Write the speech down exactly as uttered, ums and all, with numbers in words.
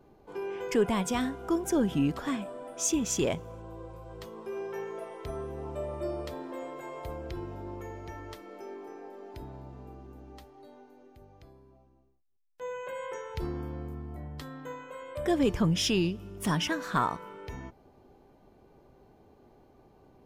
祝大家工作愉快，谢谢。各位同事，早上好。